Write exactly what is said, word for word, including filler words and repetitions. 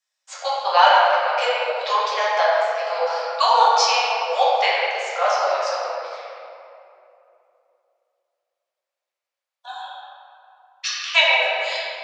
スポットがあるっていうのは結構驚きだったんですけど、どのチームも持ってるんですか、そういうその。